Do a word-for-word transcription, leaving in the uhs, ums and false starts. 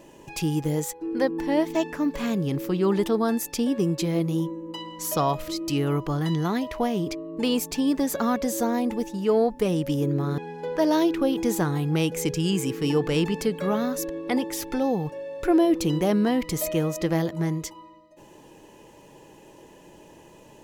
Teethers, the perfect companion for your little one's teething journey. Soft, durable and lightweight, these teethers are designed with your baby in mind. The lightweight design makes it easy for your baby to grasp and explore, promoting their motor skills development.